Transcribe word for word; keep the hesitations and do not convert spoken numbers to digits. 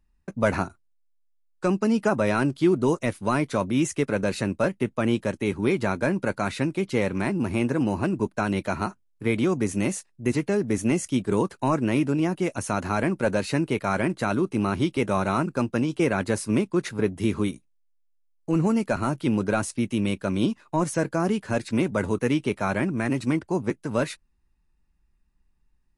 बढ़ा। कंपनी का बयान क्यू दो एफ वाई चौबीस के प्रदर्शन पर टिप्पणी करते हुए जागरण प्रकाशन के चेयरमैन महेंद्र मोहन गुप्ता ने कहा, रेडियो बिजनेस, डिजिटल बिजनेस की ग्रोथ और नई दुनिया के असाधारण प्रदर्शन के कारण चालू तिमाही के दौरान कंपनी के राजस्व में कुछ वृद्धि हुई। उन्होंने कहा कि मुद्रास्फीति में कमी और सरकारी खर्च में बढ़ोतरी के कारण मैनेजमेंट को वित्त वर्ष